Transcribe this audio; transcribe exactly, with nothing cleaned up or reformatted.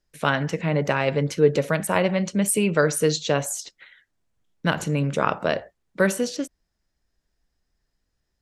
fun to kind of dive into a different side of intimacy versus just, not to name drop, but versus just